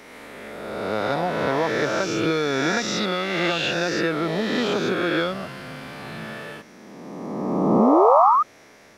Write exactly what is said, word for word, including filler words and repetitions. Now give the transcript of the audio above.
Il fasse le, le maximum, Georgina, si elle veut monter sur ce podium.